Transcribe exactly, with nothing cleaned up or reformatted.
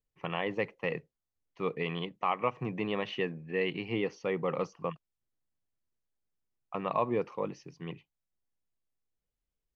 فانا عايزك ت... ت... يعني تعرفني الدنيا ماشيه ازاي، ايه هي السايبر اصلا. انا ابيض خالص يا زميلي.